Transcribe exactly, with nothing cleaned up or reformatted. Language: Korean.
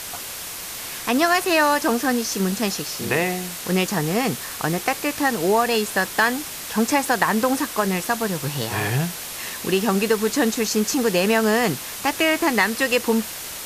안녕하세요. 정선희 씨, 문천식 씨. 네. 오늘 저는 어느 따뜻한 오월에 있었던 경찰서 난동 사건을 써보려고 해요. 네? 우리 경기도 부천 출신 친구 네 명은 따뜻한 남쪽의 봄